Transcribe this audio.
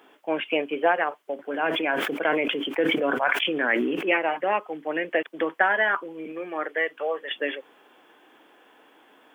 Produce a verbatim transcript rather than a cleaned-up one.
conștientizarea populației asupra necesităților vaccinării, iar a doua componentă, dotarea unui număr de douăzeci de